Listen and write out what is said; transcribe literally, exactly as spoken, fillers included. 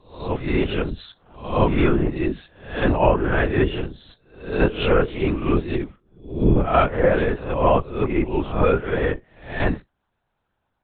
of agents, communities, and organizations. The Church Inclusive, who are careless about the people's welfare and